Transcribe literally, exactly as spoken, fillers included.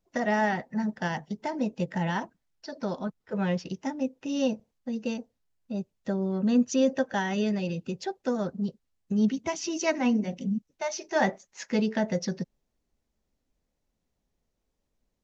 たら、なんか、炒めてから、ちょっと大きくもあるし、炒めて、それで、えっと、めんつゆとかああいうの入れて、ちょっとに、煮浸しじゃないんだけど、煮浸しとは作り方ちょっと